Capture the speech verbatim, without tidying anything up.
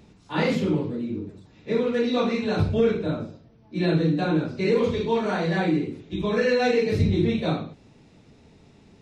A eso hemos venido. Hemos venido a abrir las puertas y las ventanas. Queremos que corra el aire. ¿Y correr el aire qué significa?